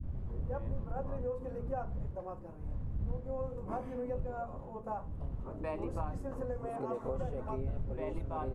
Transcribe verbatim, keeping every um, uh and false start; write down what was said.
ये अपनी बरादरी में उसके लिए क्या इक़दाम कर रही है, क्योंकि वो भारतीय नोयत का वो था। पहली बात सिलसिले में पहली बात